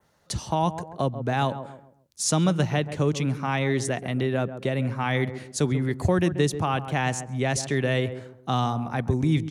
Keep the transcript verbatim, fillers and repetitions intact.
talk about some of the head coaching hires that ended up getting hired. So we recorded this podcast yesterday. Um, I believe